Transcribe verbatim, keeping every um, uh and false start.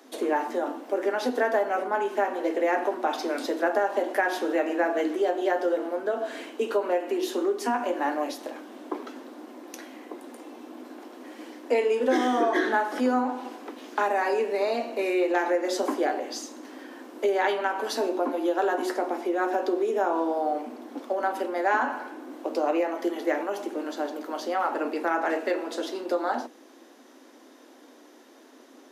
investigación, porque no se trata de normalizar ni de crear compasión, se trata de acercar su realidad del día a día a todo el mundo y convertir su lucha en la nuestra. El libro nació a raíz de eh, las redes sociales. Eh, hay una cosa que cuando llega la discapacidad a tu vida o, o una enfermedad, o todavía no tienes diagnóstico y no sabes ni cómo se llama, pero empiezan a aparecer muchos síntomas,